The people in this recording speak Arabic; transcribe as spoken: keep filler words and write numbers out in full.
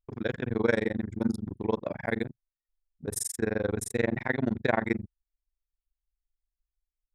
وفي الآخر هواية يعني مش بانزل بطولات أو حاجة، بس بس هي يعني حاجة ممتعة جدًا.